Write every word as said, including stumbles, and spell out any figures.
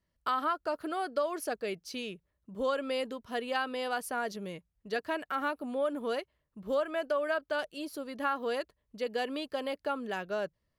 अहाँ कखनो दौड़ि सकैत छी, भोरमे, दुपहरियामे वा साँझमे, जखन अहाँक मोन होय, भोरमे दौड़ब तँ ई सुविधा होयत जे गर्मी कने कम लागत।